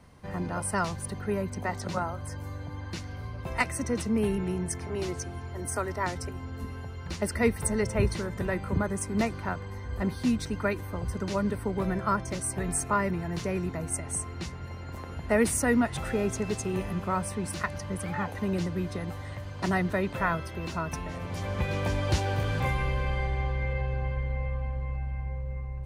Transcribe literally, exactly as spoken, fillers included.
and ourselves to create a better world. Exeter to me means community and solidarity. As co-facilitator of the local Mothers Who Make Club, I'm hugely grateful to the wonderful women artists who inspire me on a daily basis. There is so much creativity and grassroots activism happening in the region, and I'm very proud to be a part of it.